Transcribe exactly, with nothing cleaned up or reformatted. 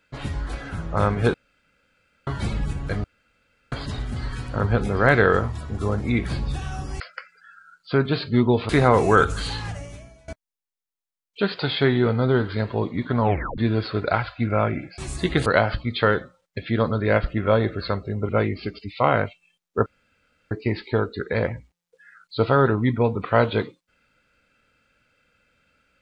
I'm hitting and I'm hitting the right arrow and going east. So just Google, see how it works. Just to show you another example, you can all do this with ASCII values. So you can for ASCII chart, if you don't know the ASCII value for something, the value sixty-five represents case character A. So if I were to rebuild the project